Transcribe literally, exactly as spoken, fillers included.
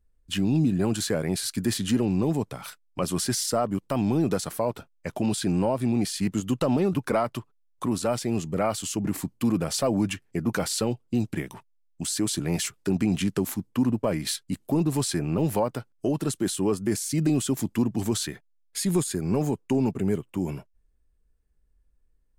De um milhão de cearenses que decidiram não votar. Mas você sabe o tamanho dessa falta? É como se nove municípios do tamanho do Crato cruzassem os braços sobre o futuro da saúde, educação e emprego. O seu silêncio também dita o futuro do país. E quando você não vota, outras pessoas decidem o seu futuro por você. Se você não votou no primeiro turno,